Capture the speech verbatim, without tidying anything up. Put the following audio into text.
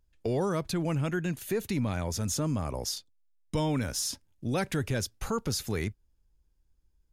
or up to one hundred fifty miles on some models. Bonus, Lectric has purposefully